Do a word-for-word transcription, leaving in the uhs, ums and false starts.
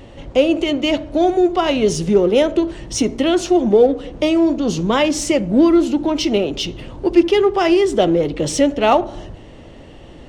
é entender como um país violento se transformou em um dos mais seguros do continente. O pequeno país da América Central